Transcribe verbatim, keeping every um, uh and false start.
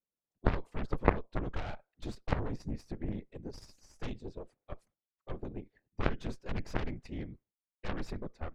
Well, first of all, Toluca just always needs to be in the stages of, of, of the league. They're just an exciting team every single time.